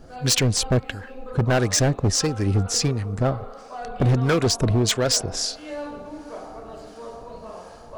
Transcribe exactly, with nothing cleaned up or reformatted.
Mister Inspector could not exactly say that he had seen him go, but had noticed that he was restless.